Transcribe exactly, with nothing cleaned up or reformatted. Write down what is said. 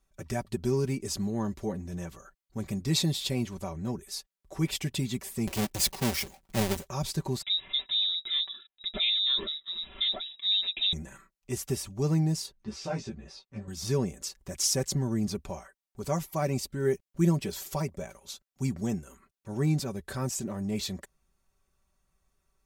Adaptability is more important than ever. When conditions change without notice, quick strategic thinking is crucial. And with obstacles in them, it's this willingness, decisiveness, and resilience that sets Marines apart. With our fighting spirit, we don't just fight battles, we win them. Marines are the constant our nation